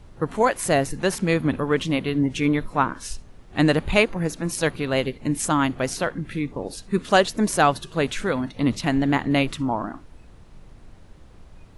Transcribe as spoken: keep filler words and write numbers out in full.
Report says that this movement originated in the junior class, and that a paper has been circulated and signed by certain pupils who pledged themselves to play truant and attend the matinee tomorrow.